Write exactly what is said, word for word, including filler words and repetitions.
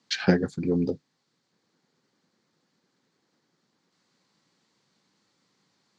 مش حاجة في اليوم ده.